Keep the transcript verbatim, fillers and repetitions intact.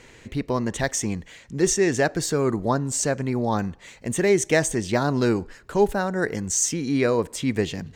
People in the tech scene. This is episode one seventy-one, and today's guest is Yan Liu, co-founder and C E O of TVision.